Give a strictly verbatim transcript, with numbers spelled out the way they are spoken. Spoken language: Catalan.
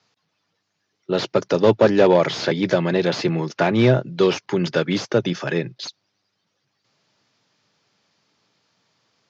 L'espectador pot llavors seguir de manera simultània dos punts de vista diferents.